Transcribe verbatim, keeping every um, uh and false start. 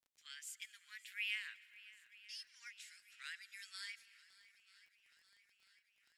Plus, in the Wondery app. Need more true crime in your life?